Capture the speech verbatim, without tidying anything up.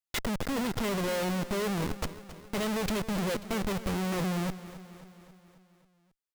completely carried away in the moment and undertaking to get everything ready.